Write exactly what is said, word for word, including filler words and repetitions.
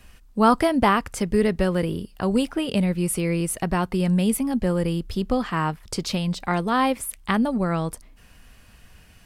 Welcome back to Buddhability, a weekly interview series about the amazing ability people have to change our lives and the world.